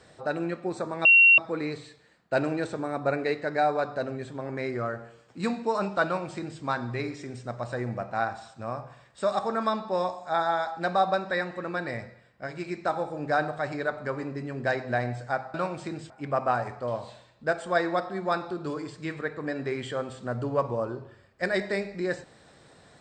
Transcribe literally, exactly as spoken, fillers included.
Tanong nyo po sa mga polis, tanong nyo sa mga barangay kagawad, tanong nyo sa mga mayor. Yung po ang tanong since Monday, since napasa yung batas. No? So ako naman po, uh, nababantayan ko naman eh. Nakikita ko kung gaano kahirap gawin din yung guidelines at tanong since ibaba ito. That's why what we want to do is give recommendations na doable. And I think this